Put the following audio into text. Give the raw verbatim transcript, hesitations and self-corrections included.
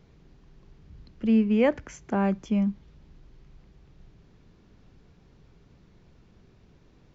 привет кстати